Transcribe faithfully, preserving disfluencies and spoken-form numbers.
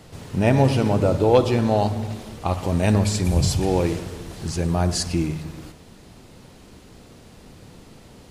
Ne možemo da dođemo ako ne nosimo svoj zemaljski